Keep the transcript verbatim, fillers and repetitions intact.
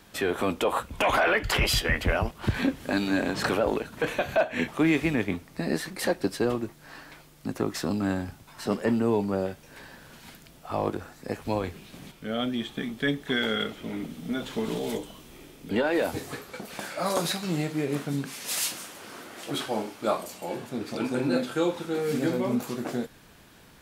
Gewoon toch, toch elektrisch, weet je wel. En uh, het is geweldig. Goeie herinnering. Het is exact hetzelfde. Net ook zo'n uh, zo'n enorme uh, houder. Echt mooi. Ja, die is, ik denk uh, van net voor de oorlog. Ja, ja. Oh, sorry, heb je even... Dat is gewoon, ja, gewoon. Een, een net grotere... Ja,